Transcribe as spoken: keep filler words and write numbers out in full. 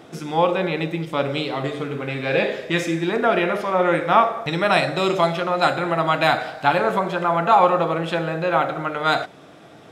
is more than anything for me அப்படி சொல்லிட்டு பண்ணிருக்காரு. எஸ் இதுல இருந்து அவர் என்ன சொல்றாரு அப்படினா இனிமே நான் எந்த ஒரு ஃபங்க்ஷனும் வந்து அட்டெண்ட் பண்ண மாட்டேன். தலைவர் ஃபங்க்ஷன்ல மட்டும் அவரோட பெர்மிஷன்ல இருந்து நான் அட்டெண்ட் பண்ணுவேன்.